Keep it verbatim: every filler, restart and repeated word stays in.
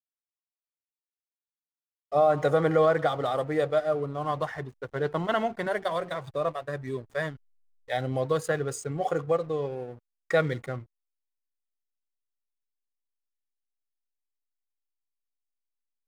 اه انت فاهم، اللي هو ارجع بالعربيه بقى، وان انا اضحي بالسفريه. طب ما انا ممكن ارجع وارجع في طياره بعدها بيوم، فاهم؟ يعني الموضوع سهل، بس المخرج برضه. كمل كمل.